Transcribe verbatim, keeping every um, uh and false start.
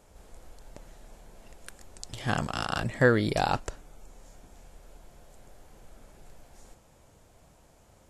Come on, hurry up.